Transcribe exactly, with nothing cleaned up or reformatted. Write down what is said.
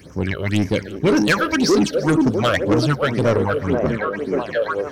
What do you, what do you get? What is, everybody seems to work with Mike. What does everybody get out of working with Mike?